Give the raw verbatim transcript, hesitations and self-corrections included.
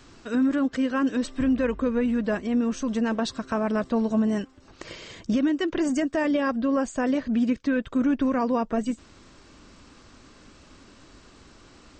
Өмүрүн кыйган өспүрүмдөр көбөйүүдө. Эми ушул жана башка кабарлар толугу менен. Йемендин президенти Али Абдулла Салех бийликти өткөрүү тууралуу оппозиция